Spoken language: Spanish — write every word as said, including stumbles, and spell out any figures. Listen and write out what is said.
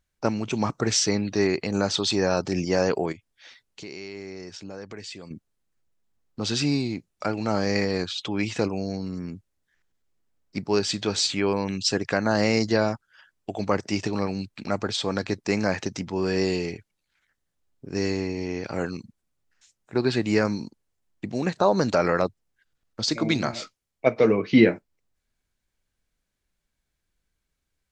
está mucho más presente en la sociedad del día de hoy, que es la depresión. No sé si alguna vez tuviste algún tipo de situación cercana a ella o compartiste con alguna persona que tenga este tipo de, de, a ver, creo que sería mm, tipo un estado mental, ¿verdad? No sé qué Una opinas. patología.